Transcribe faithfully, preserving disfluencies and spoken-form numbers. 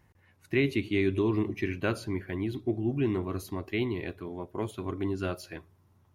В-третьих, ею должен учреждаться механизм углубленного рассмотрения этого вопроса в Организации.